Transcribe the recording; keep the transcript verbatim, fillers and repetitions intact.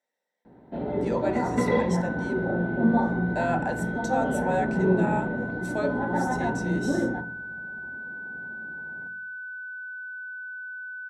Wie organisierst du eigentlich dein Leben? Äh, als Mutter zweier Kinder, voll berufstätig.